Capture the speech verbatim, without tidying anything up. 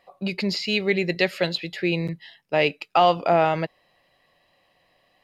you can see really the difference between like of um